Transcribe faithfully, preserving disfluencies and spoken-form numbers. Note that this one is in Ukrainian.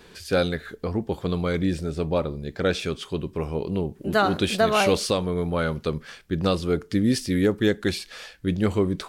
В соціальних групах воно має різне забарвлення. Краще от сходу про, ну, да, уточнити, що саме ми маємо там під назвою активістів. Я б якось від нього відходив.